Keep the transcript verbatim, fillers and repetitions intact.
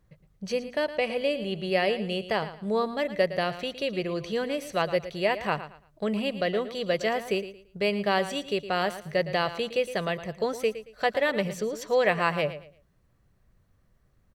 जिनका पहले लीबियाई नेता मुअम्मर गद्दाफ़ी के विरोधियों ने स्वागत किया था, उन्हें बलों की वजह से बेन्गाज़ी के पास गद्दाफ़ी के समर्थकों से खतरा महसूस हो रहा है।